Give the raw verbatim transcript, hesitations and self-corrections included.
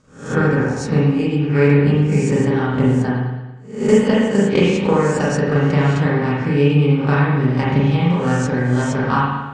Further, to even greater increases in optimism. This sets the stage for a subsequent downturn by creating an environment that can handle lesser and lesser op.